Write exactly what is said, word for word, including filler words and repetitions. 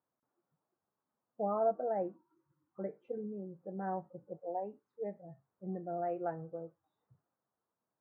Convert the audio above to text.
Kuala Belait literally means the mouth of the Belait River in the Malay language.